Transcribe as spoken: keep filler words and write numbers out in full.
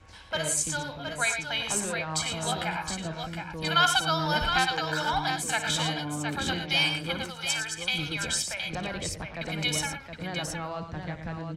But it's still a great place to look at. To look at. You can also go look at the comment section for the big influencers in your space. You can do some